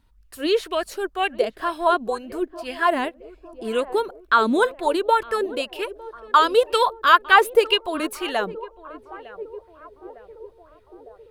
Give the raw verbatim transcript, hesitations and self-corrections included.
ত্রিশ বছর পর দেখা হওয়া বন্ধুর চেহারার এরকম আমূল পরিবর্তন দেখে আমি তো আকাশ থেকে পড়েছিলাম।